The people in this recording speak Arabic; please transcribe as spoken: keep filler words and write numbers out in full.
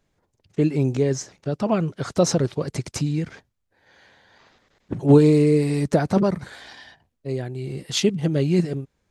في الإنجاز، فطبعا اختصرت وقت كتير، وتعتبر يعني شبه ميت